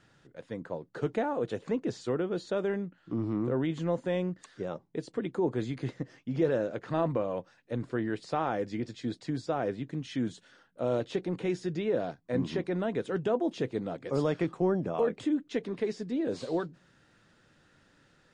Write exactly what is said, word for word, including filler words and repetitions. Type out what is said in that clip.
a thing called Cookout, which I think is sort of a southern, mm-hmm. a regional thing. Yeah, it's pretty cool because you can you get a, a combo, and for your sides, you get to choose two sides. You can choose uh, chicken quesadilla and mm-hmm. chicken nuggets, or double chicken nuggets, or like a corn dog, or two chicken quesadillas, or